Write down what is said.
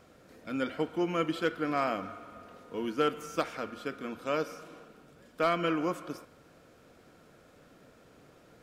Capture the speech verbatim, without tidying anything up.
أن الحكومة بشكل عام ووزارة الصحة بشكل خاص تعمل وفق